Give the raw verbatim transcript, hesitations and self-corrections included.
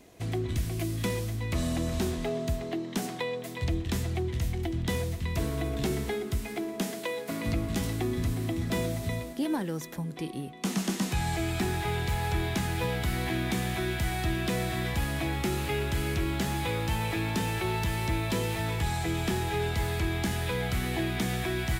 gemalos punkt de